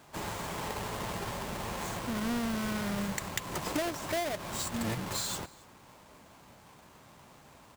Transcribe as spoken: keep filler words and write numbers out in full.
Mmm, smells good. Stinks.